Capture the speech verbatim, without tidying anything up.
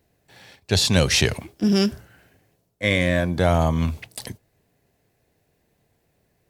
to snowshoe. Mm-hmm. And um,